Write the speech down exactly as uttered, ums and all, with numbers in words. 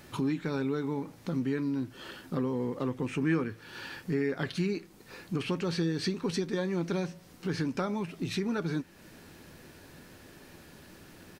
Perjudica, de luego, también a, lo, a los consumidores. Eh, aquí, nosotros hace cinco o siete años atrás presentamos, hicimos una presentación